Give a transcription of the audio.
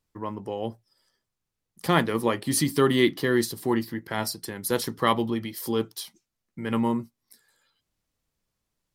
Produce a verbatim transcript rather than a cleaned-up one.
run the ball. Kind of. Like, you see thirty-eight carries to forty-three pass attempts. That should probably be flipped minimum.